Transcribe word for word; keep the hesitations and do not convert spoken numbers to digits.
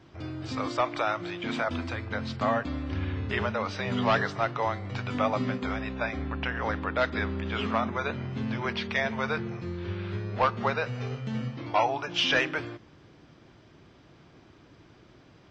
So sometimes you just have to take that start, even though it seems like it's not going to develop into anything particularly productive. You just run with it, do what you can with it, and work with it, mold it, shape it.